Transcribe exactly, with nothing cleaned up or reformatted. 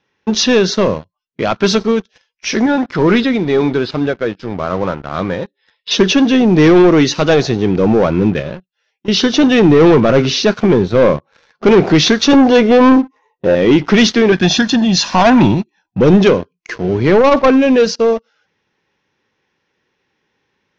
전체에서 앞에서 그 중요한 교리적인 내용들을 삼 장까지 쭉 말하고 난 다음에 실천적인 내용으로 이 사 장에서 지금 넘어왔는데 이 실천적인 내용을 말하기 시작하면서 그는 그 실천적인 이 그리스도인의 어떤 실천적인 삶이 먼저 교회와 관련해서